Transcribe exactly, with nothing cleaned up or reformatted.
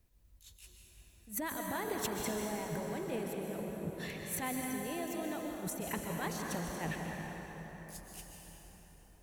Za a ba da kyautar waya ga wanda ya zo na uku. Salisu ne ya zo na uku sai aka ba shi kyautar.